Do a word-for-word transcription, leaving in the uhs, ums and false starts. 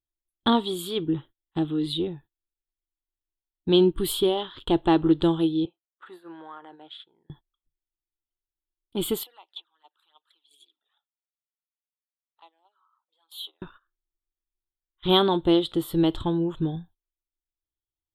invisible à vos yeux, mais une poussière capable d'enrayer plus ou moins la machine. Et c'est cela qui rend l'après imprévisible. Alors, bien sûr, rien n'empêche de se mettre en mouvement,